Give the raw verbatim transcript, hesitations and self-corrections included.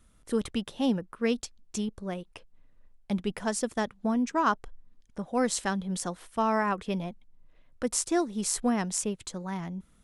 So it became a great deep lake, and because of that one drop, the horse found himself far out in it, but still he swam safe to land.